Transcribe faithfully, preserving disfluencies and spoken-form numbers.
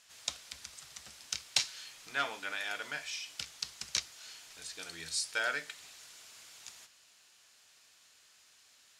Now we're going to add a mesh. It's going to be a static